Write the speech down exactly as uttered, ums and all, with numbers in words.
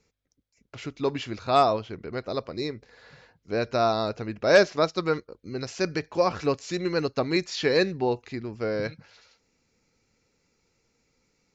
פשוט לא בשבילך, או שהם באמת על הפנים, ואתה אתה מתבאס, ואז אתה מנסה בכוח להוציא ממנו את המיץ שאין בו, כאילו, ו...